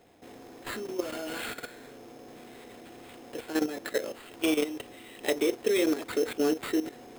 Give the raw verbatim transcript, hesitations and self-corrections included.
to, uh, define my curls. And I did three of my clips, one to